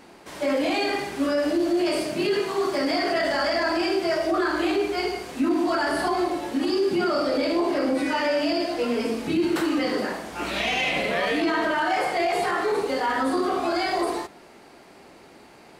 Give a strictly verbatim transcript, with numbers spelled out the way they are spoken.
Tener un espíritu, tener verdaderamente una mente y un corazón limpio, lo tenemos que buscar en Él, en el espíritu y verdad. Amén. Y a través de esa búsqueda nosotros podemos